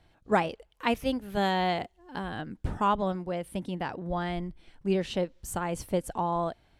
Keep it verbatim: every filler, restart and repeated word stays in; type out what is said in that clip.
Right. I think the um, problem with thinking that one leadership size fits all